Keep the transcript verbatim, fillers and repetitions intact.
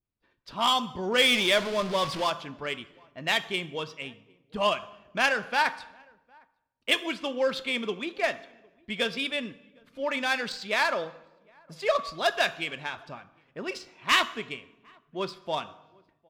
Tom Brady. Everyone loves watching Brady. And that game was a dud. Matter of fact, it was the worst game of the weekend. Because even 49ers Seattle, the Seahawks led that game at halftime. At least half the game was fun.